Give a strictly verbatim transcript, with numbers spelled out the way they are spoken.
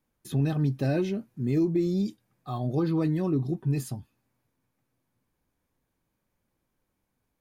son ermitage, mais obéit à en rejoignant le groupe naissant.